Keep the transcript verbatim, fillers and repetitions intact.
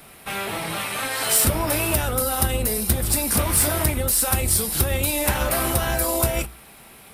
Slowly out of line and drifting closer in your sight, so play it out.